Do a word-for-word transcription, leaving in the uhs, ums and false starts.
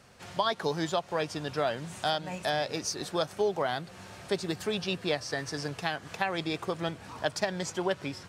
Michael, who's operating the drone, um, uh, it's, it's worth four grand, fitted with three G P S sensors and can carry the equivalent of ten Mister Whippies.